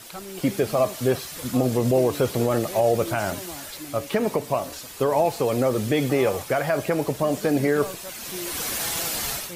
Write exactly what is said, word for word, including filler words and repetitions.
keep this up, this mobile blower system running all the time. Uh, chemical pumps, they're also another big deal. Got to have chemical pumps in here.